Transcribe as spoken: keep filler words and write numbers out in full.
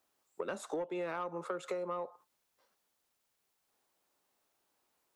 when that Scorpion album first came out,